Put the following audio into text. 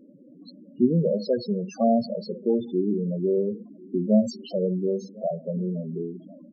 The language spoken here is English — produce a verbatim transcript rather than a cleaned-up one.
Giving ourselves in a trance as opposed to in a way prevents challenges by bending and loose.